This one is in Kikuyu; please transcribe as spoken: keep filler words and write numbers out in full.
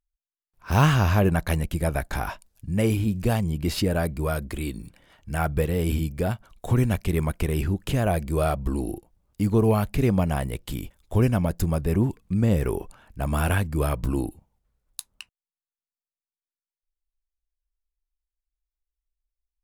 Haha harĩ na kanyeki gathaka na ihinga nyingĩ cia rangi wa green, na mbere ya ihinga kũrĩ na kĩrĩma kĩraihu kĩa rangi wa blue. Igũrũ wa kĩrĩma na nyeki kũrĩ na matu matheru merũ na ma rangi wa blue.